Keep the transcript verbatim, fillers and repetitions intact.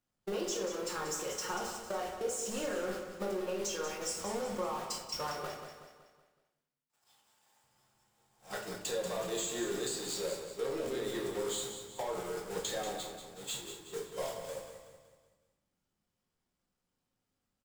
Nature sometimes gets tough, but this year, Mother Nature has only brought dry weather. I can tell by this year, this is, uh, there won't be a year worse, harder, more challenging than this year.